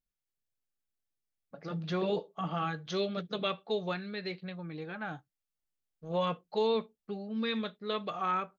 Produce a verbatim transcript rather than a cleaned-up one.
मतलब जो, हाँ जो मतलब आपको वन में देखने को मिलेगा ना, वो आपको टू में मतलब आप